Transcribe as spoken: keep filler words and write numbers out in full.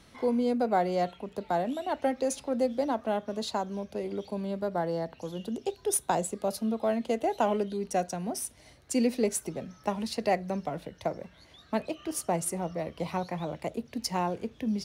কমিয়ে বা বাড়িয়ে অ্যাড করতে পারেন, মানে আপনারা টেস্ট করে দেখবেন, আপনারা আপনাদের স্বাদ মতো এগুলো কমিয়ে বা বাড়িয়ে অ্যাড করবেন। যদি একটু স্পাইসি পছন্দ করেন খেতে তাহলে দুই চা চামচ চিলি ফ্লেক্স দিবেন, তাহলে সেটা একদম পারফেক্ট হবে, মানে একটু স্পাইসি হবে আর কি, হালকা হালকা একটু ঝাল একটু